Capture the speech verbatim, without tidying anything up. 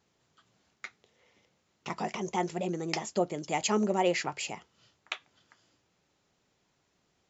Какой контент временно недоступен? Ты о чем говоришь вообще?